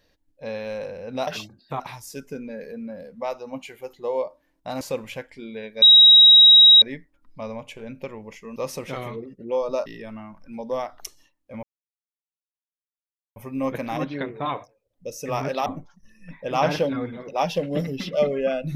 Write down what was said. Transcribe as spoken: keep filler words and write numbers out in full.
آه لا حسيت ان ان بعد الماتش اللي فات اللي هو انا اثر بشكل غريب بعد ماتش الانتر وبرشلونه، اثر بشكل آه. غريب اللي هو لا يعني الموضوع المفروض ان هو كان عادي كان صعب، بس العشم العشم العشم وحش قوي يعني.